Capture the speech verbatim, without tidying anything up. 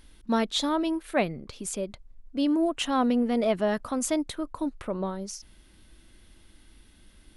"My charming friend," he said, "be more charming than ever, consent to a compromise."